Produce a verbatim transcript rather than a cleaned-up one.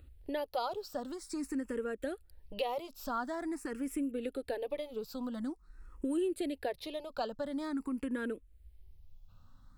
నా car service చేసిన తర్వాత గ్యారేజ్ సాధారణ సర్వీసింగ్ బిల్లుకు కనబడని రుసుములను, ఊహించని ఖర్చులను కలపరనే అనుకుంటున్నాను.